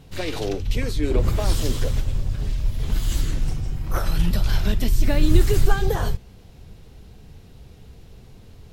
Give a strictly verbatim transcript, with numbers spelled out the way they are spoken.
解放 きゅうじゅうろくパーセント。 今度は私が射抜く番だ。